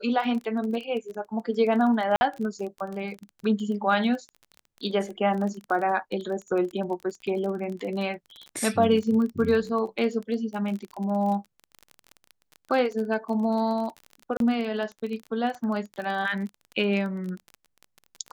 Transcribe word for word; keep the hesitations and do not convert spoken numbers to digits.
y la gente no envejece, o sea, como que llegan a una edad, no sé, ponle veinticinco años y ya se quedan así para el resto del tiempo, pues que logren tener. Me Sí. parece muy curioso eso precisamente como, pues, o sea, como por medio de las películas muestran em,